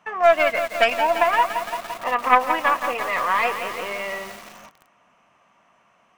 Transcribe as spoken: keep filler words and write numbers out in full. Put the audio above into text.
Downloaded a stable map, and I'm probably not saying that right. It is